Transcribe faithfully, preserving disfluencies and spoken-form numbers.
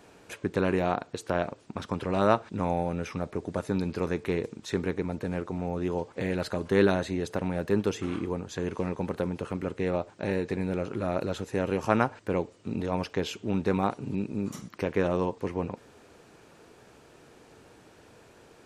La hospitalaria está más controlada, no, no es una preocupación dentro de que siempre hay que mantener, como digo, eh, las cautelas y estar muy atentos y, y bueno, seguir con el comportamiento ejemplar que lleva eh, teniendo la, la, la sociedad riojana, pero digamos que es un tema que ha quedado, pues bueno,